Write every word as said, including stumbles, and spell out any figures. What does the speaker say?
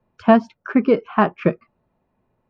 Test cricket hat-trick.